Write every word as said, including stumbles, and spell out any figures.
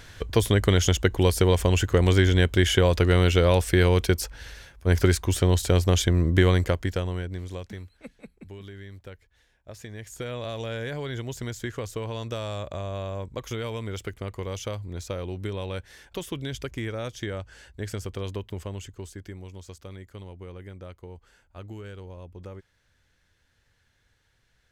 To sú nekonečné špekulácie, veľa fanúšikov aj mrzí, že neprišiel, a tak vieme, že Alfie, jeho otec, po niektorých skúsenostiach s našim bývalým kapitánom, jedným zlatým, budlivým, tak asi nechcel, ale ja hovorím, že musíme si vychovať z toho Haalanda a akože ja ho veľmi rešpektujem ako Raša, mne sa aj ľúbil, ale to sú dnes takí hráči a nechcem sa teraz dotknúť fanúšikov City, možno sa stane ikonom a bude legenda ako Aguero alebo David.